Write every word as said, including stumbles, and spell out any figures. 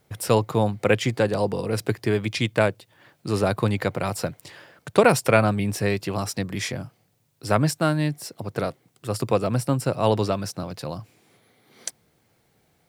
celkom prečítať alebo respektíve vyčítať zo zákonníka práce. Ktorá strana mince je ti vlastne bližšia? Zamestnanec, alebo teda zastupovať zamestnanca alebo zamestnávateľa?